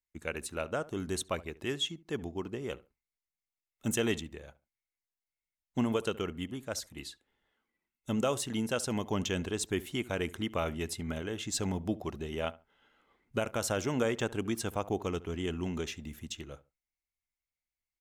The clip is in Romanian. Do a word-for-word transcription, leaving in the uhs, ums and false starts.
pe care ți l-a dat, îl despachetezi și te bucuri de el. Înțelegi ideea? Un învățător biblic a scris: îmi dau silința să mă concentrez pe fiecare clipă a vieții mele și să mă bucur de ea, dar ca să ajung aici a trebuit să fac o călătorie lungă și dificilă.